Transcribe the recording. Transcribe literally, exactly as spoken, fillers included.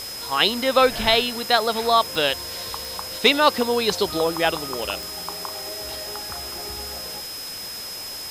kind of okay with that level up, but female Kamui is still blowing you out of the water.